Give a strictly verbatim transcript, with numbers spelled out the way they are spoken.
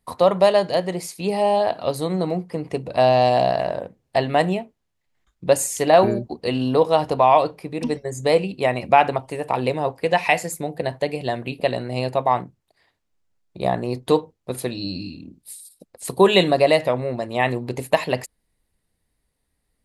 اختار بلد ادرس فيها، اظن ممكن تبقى المانيا. بس لو اوكي. اللغة هتبقى عائق كبير بالنسبة لي، يعني بعد ما ابتدي اتعلمها وكده، حاسس ممكن اتجه لامريكا، لان هي طبعا يعني توب في ال... في كل المجالات عموما يعني، وبتفتح لك